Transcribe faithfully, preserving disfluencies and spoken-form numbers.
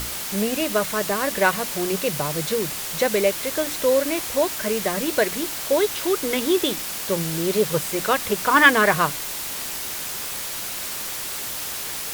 मेरे वफादार ग्राहक होने के बावजूद जब इलेक्ट्रिकल स्टोर ने थोक खरीदारी पर भी कोई छूट नहीं दी तो मेरे गुस्से का ठिकाना न रहा।